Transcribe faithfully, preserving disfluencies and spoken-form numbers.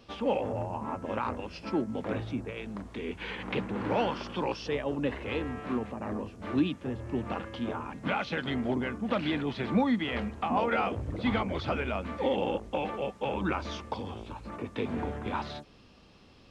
Oh, adorado sumo presidente, que tu rostro sea un ejemplo para los buitres plutarquianos. Gracias, Limburger. Tú también luces muy bien. Ahora, oh, sigamos adelante. Oh, oh, oh, oh, las cosas que tengo que hacer.